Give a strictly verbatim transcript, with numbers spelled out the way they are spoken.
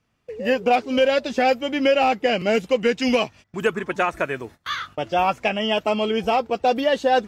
ये दरख्त मेरा है तो शायद पे भी मेरा हक है, मैं इसको बेचूंगा। मुझे फिर पचास का दे दो। पचास का नहीं आता मौलवी साहब, पता भी है शायद